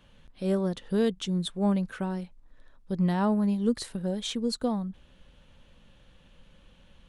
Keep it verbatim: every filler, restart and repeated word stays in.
Hale had heard June's warning cry, but now when he looked for her she was gone.